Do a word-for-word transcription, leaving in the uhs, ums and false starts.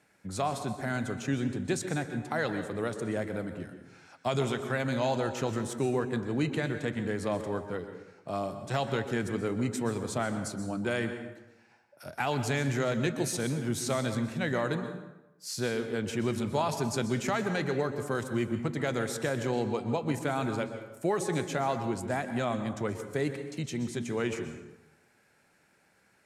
Exhausted parents are choosing to disconnect entirely for the rest of the academic year. Others are cramming all their children's schoolwork into the weekend or taking days off to work their, uh, to help their kids with a week's worth of assignments in one day. Uh, Alexandra Nicholson, whose son is in kindergarten, so, and she lives in Boston, said, "We tried to make it work the first week. We put together a schedule, but what we found is that forcing a child who is that young into a fake teaching situation